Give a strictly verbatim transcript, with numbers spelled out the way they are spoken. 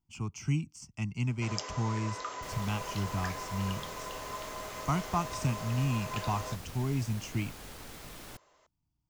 special treats and innovative toys to match your dog's needs. BarkBox sent me a box of toys and treats.